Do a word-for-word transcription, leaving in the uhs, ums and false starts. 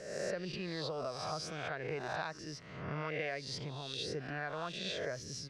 seventeen years old, I was hustling, trying to pay the taxes, and one day I just came home and she said, "Man, I don't want you to stress. This is